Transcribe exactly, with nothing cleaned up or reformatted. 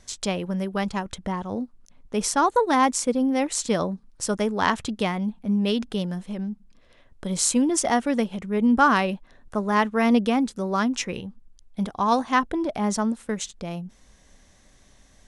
Next day, when they went out to battle, they saw the lad sitting there still, so they laughed again and made game of him. But as soon as ever they had ridden by, the lad ran again to the lime tree, and all happened as on the first day.